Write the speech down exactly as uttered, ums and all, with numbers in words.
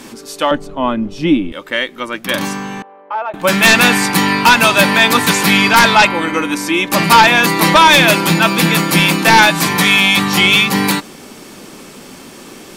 starts on G, okay? It goes like this. I like bananas, I know that mangoes are sweet. I like, we're gonna go to the C, papayas, papayas, but nothing can beat that sweet G.